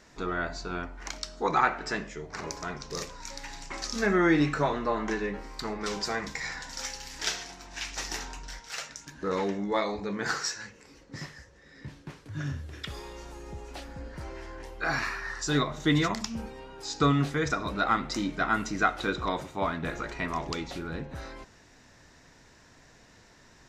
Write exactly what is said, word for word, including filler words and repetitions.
rare, so thought that had potential, Miltank, but never really cottoned on, did he? Old Miltank. The old welder Miltank. So we got Finneon, Stunfisk, that's like the anti the anti Zapdos card for Fighting Decks that came out way too late.